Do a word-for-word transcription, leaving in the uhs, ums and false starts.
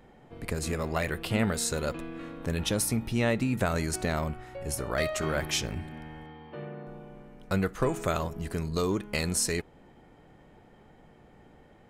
Because you have a lighter camera setup, then adjusting P I D values down is the right direction. Under Profile, you can load and save.